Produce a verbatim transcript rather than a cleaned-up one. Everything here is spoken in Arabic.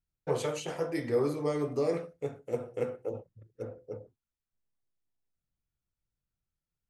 ما شافش حد يتجوزه بقى من الدار.